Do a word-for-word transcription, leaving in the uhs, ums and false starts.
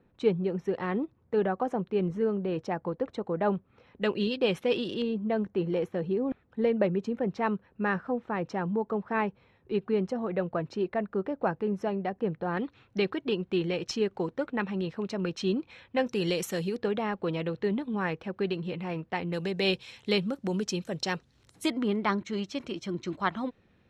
chuyển nhượng dự án, từ đó có dòng tiền dương để trả cổ tức cho cổ đông. Đồng ý để xê i i nâng tỷ lệ sở hữu lên bảy mươi chín phần trăm mà không phải chào mua công khai, ủy quyền cho Hội đồng Quản trị căn cứ kết quả kinh doanh đã kiểm toán để quyết định tỷ lệ chia cổ tức năm hai nghìn không trăm mười chín, nâng tỷ lệ sở hữu tối đa của nhà đầu tư nước ngoài theo quy định hiện hành tại en bê bê lên mức bốn mươi chín phần trăm. Diễn biến đáng chú ý trên thị trường chứng khoán hôm